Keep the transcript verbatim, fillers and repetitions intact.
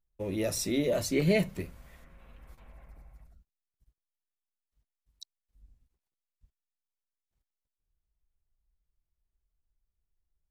Y así, así es este.